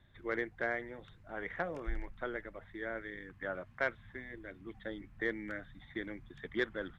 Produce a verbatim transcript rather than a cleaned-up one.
cuarenta años ha dejado de demostrar la capacidad de, de adaptarse. Las luchas internas hicieron que se pierda el